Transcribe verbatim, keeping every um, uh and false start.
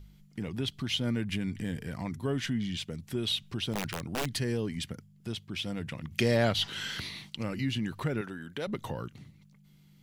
you know, this percentage in, in on groceries, you spent this percentage on retail, you spent this percentage on gas, uh, using your credit or your debit card.